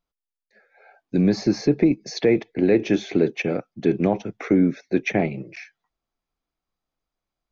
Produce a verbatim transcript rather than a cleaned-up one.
The Mississippi State Legislature did not approve the change.